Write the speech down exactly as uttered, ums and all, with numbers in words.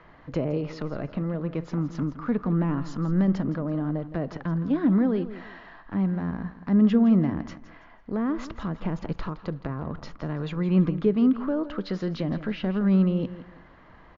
day so that I can really get some some critical mass, some momentum going on it. But um, yeah, I'm really I'm uh, I'm enjoying that. Last podcast I talked about that I was reading The Giving Quilt, which is a Jennifer Chiaverini